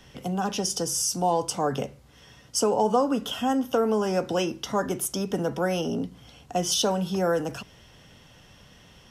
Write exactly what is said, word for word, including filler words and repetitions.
and not just a small target. So although we can thermally ablate targets deep in the brain, as shown here in the